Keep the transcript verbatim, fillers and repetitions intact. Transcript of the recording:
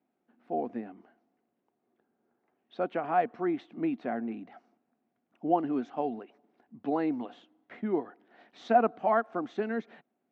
for them. Such a high priest meets our need. One who is holy, blameless, pure, set apart from sinners,